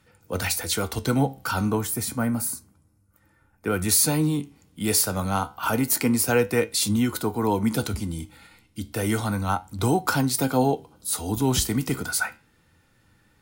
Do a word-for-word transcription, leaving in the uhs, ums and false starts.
私たちはとても感動してしまいます。では実際にイエス様が貼り付けにされて死にゆくところを見たときに、一体ヨハネがどう感じたかを想像してみてください。